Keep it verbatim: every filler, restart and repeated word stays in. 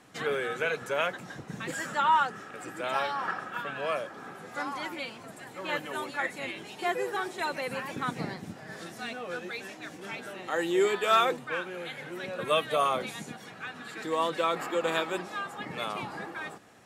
Julie, is that a duck? It's a dog. It's a dog? From what? From Disney. He has his own cartoon. He has his own show, baby. It's a compliment. It's like they're raising their prices. Are you a dog? I love dogs. Do all dogs go to heaven? No.